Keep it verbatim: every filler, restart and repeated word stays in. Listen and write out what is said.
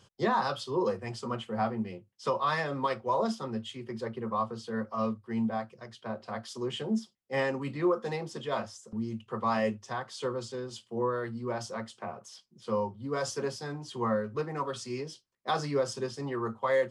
Yeah, absolutely. Thanks so much for having me. So I am Mike Wallace. I'm the Chief Executive Officer of Greenback Expat Tax Solutions. And we do what the name suggests. We provide tax services for U S expats. So U S citizens who are living overseas. As a U S citizen, you're required